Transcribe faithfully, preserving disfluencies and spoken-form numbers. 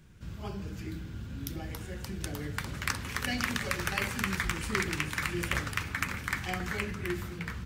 on the table. You are executive director. Thank you for inviting me to the table, Mister Jason. I am very grateful.